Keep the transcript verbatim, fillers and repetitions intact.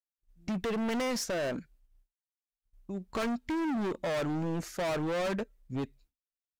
determination to continue or move forward with